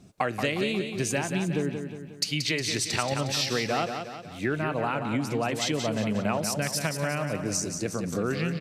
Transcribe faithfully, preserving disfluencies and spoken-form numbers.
Are they, does that mean they're, T J's just telling them straight up, you're not allowed to use the life shield on anyone else next time around? Like this is a different version?